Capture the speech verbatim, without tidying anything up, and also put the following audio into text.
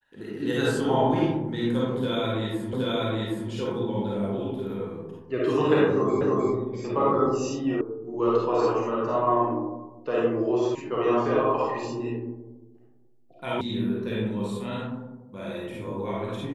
Les, les restaurants, oui, mais comme tu as les food, t'as les food shops au bord de la route, euh, Il y a toujours quelque chose. C'est pas comme ici euh, où à trois heures du matin, t'as une grosse, tu peux rien faire à part cuisiner. ah oui, tu as une grosse faim, bah, tu vas voir là-dessus.